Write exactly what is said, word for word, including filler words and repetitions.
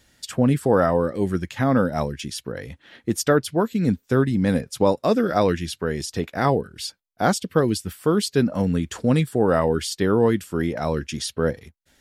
twenty-four hour over-the-counter allergy spray. It starts working in thirty minutes, while other allergy sprays take hours. Astepro is the first and only twenty-four hour steroid-free allergy spray.